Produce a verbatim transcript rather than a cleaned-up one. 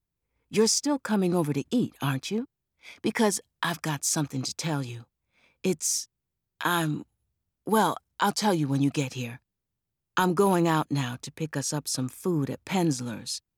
You're still coming over to eat, aren't you? Because I've got something to tell you. It's... I'm... Well, I'll tell you when you get here. I'm going out now to pick us up some food at Penzler's.